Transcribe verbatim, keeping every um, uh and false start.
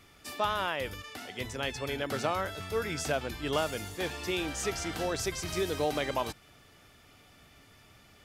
five. Again, tonight's winning numbers are thirty-seven, eleven, fifteen, sixty-four, sixty-two, and the gold mega ball.